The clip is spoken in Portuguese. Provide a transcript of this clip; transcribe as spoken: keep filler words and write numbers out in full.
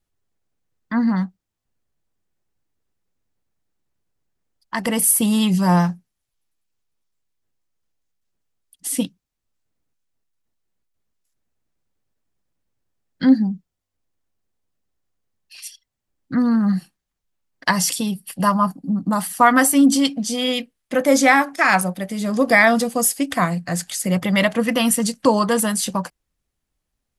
Uhum. Agressiva. Sim. Uhum. Hum, acho que dá uma, uma forma assim de, de proteger a casa, proteger o lugar onde eu fosse ficar. Acho que seria a primeira providência de todas antes de qualquer.